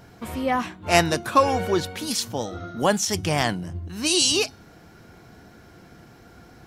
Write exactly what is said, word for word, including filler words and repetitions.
Sophia. And the cove was peaceful once again. The